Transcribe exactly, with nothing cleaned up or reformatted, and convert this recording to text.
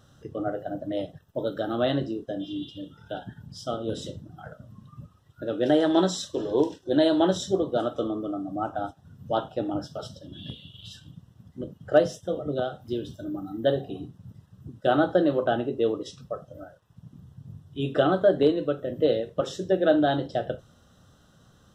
ఉన్నాడు కనుకనే ఒక ఘనమైన జీవితాన్ని జీవించినట్టుగా యోసేపు ఉన్నాడు. ఇక వినయ మనస్కులు వినయ మనస్కుడు ఘనత నందునన్న మాట వాక్యం మనకు స్పష్టంగా క్రైస్తవులుగా జీవిస్తున్న మనందరికీ ఘనతనివ్వటానికి దేవుడు ఇష్టపడుతున్నాడు. ఈ ఘనత దేన్ని బట్టి అంటే పరిశుద్ధ గ్రంథాన్ని చేత